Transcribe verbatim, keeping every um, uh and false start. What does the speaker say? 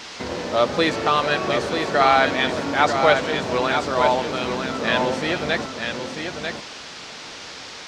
Uh, please comment, please subscribe, and ask questions. We'll answer all of them. And we'll see you at the next. And we'll see you at the next.